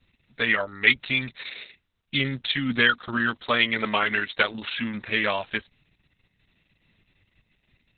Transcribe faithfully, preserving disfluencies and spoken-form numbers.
they are making into their career playing in the minors that will soon pay off if